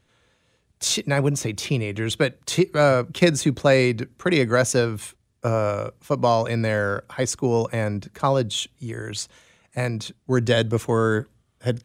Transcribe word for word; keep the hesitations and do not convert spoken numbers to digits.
t- and I wouldn't say teenagers, but t- uh, kids who played pretty aggressive uh, football in their high school and college years and were dead before had